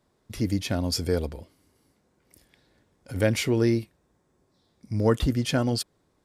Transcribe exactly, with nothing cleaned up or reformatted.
T V channels available. Eventually, more T V channels